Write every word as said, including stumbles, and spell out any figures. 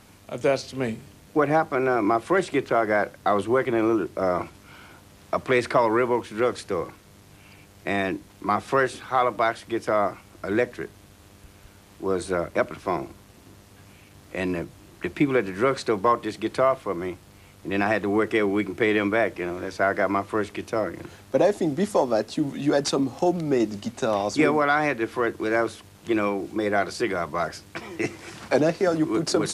That's to me. What happened, uh, my first guitar I got, I was working in a, little, uh, a place called Red Oaks Drugstore. And my first hollow box guitar, electric, was uh, Epiphone. And the, the people at the drugstore bought this guitar for me. And then I had to work every week and pay them back, you know. That's how I got my first guitar, you know. But I think before that, you, you had some homemade guitars. Yeah, well, I had the first, well, that was, you know, made out of cigar box. And I hear you put with, some... With